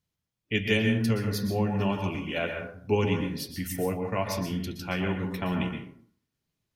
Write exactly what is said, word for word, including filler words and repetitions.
It then turns more northerly at Bodines before crossing into Tioga County.